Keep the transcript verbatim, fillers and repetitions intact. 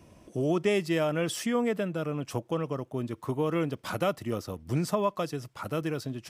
오 대 제안을 수용해야 된다라는 조건을 걸었고 이제 그거를 이제 받아들여서 문서화까지 해서 받아들여서 이제